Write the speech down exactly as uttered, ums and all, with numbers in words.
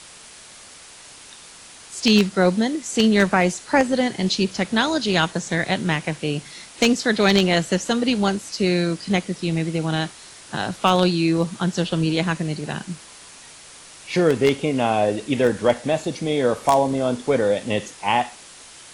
Steve Grobman, Senior Vice President and Chief Technology Officer at McAfee. Thanks for joining us. If somebody wants to connect with you, maybe they want to uh, follow you on social media, how can they do that? Sure, they can uh, either direct message me or follow me on Twitter, and it's at